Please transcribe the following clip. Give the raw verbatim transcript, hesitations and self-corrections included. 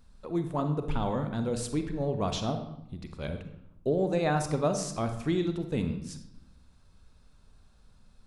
"We've won the power and are sweeping all Russia," he declared. "All they ask of us are three little things."